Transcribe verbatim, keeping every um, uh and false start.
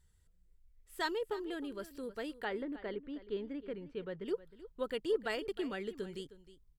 సమీపంలోని వస్తువుపై కళ్లను కలిపి కేంద్రీకరించే బదులు ఒకటి బయటికి మళ్లుతుంది.